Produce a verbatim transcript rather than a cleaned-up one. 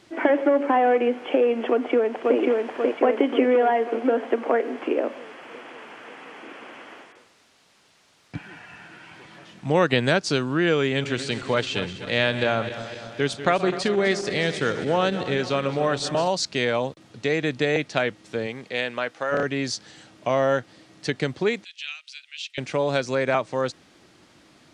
Personal priorities change once you were in space. You were in space. What did you realize was most important to you? Morgan, that's a really interesting question, and um, there's probably two ways to answer it. One is on a more small scale, day-to-day type thing, and my priorities are to complete the jobs that Mission Control has laid out for us.